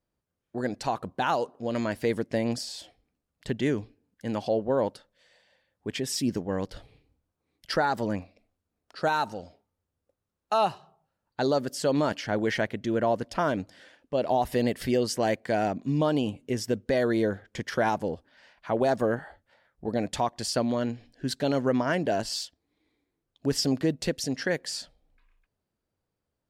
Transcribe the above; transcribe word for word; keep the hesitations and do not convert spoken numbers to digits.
we're going to talk about one of my favorite things to do in the whole world, which is see the world. Traveling. Travel. Ah, I love it so much. I wish I could do it all the time. But often it feels like uh, money is the barrier to travel. However, we're going to talk to someone who's going to remind us with some good tips and tricks.